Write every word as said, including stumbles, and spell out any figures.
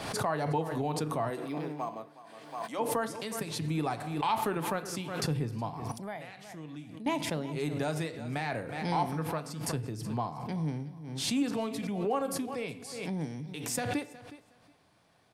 car, y'all both go into the car, you and his mama. Your first instinct should be like, offer the front seat to his mom. Right. Naturally. Naturally. It doesn't matter. Mm-hmm. Offer the front seat to his mom. Mm-hmm. She is going to do one or two things. Mm-hmm. Accept it